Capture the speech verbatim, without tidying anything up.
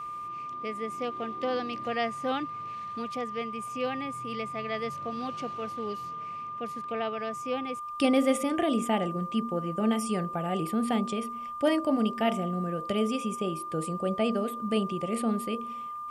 Les deseo con todo mi corazón muchas bendiciones y les agradezco mucho por sus, por sus colaboraciones. Quienes deseen realizar algún tipo de donación para Alison Sánchez pueden comunicarse al número tres uno seis, dos cinco dos, dos tres uno uno